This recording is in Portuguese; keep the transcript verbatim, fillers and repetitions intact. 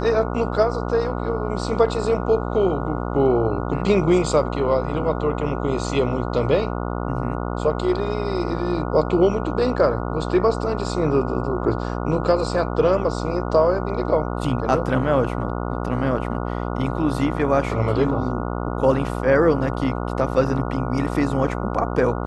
é, no caso, até eu, eu me simpatizei um pouco com, com, com- com o Pinguim, sabe? Que eu- ele é um ator que eu não conhecia muito também. Uhum. Só que ele, ele atuou muito bem, cara. Gostei bastante, assim, do, do- do coisa. No caso, assim, a trama, assim, e tal, é bem legal, Sim, a entendeu? trama é ótima. A trama é ótima. E, inclusive, eu A acho trama é que o, legal. o Colin Farrell, né, que, que tá fazendo o Pinguim, ele fez um ótimo papel.